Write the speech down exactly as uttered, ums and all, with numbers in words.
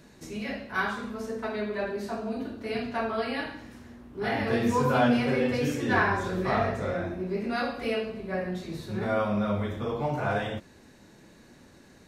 Acho que você está mergulhado nisso há muito tempo, tamanha, né, o envolvimento e a intensidade, né? Fato, é. E vê que não é o tempo que garante isso, né? Não, não, muito pelo contrário, hein?